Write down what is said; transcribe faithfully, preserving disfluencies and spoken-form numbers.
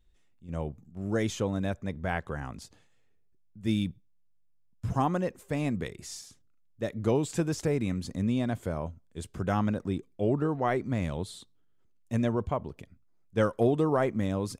you know, racial and ethnic backgrounds. The prominent fan base that goes to the stadiums in the N F L is predominantly older white males, and they're Republican. They're older white males,